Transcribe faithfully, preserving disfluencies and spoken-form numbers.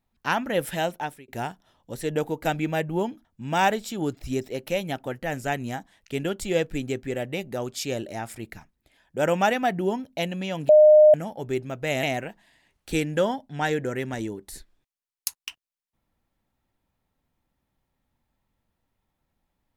Amref Health Africa osedoko kambi maduong' mar chiwo thieth e Kenya kod Tanzania kendo tiyo e pinje piero adek gauchiel e Afrika. Dwaro mare maduong' en miyo ngimano obed maber kendo mayudore mayot.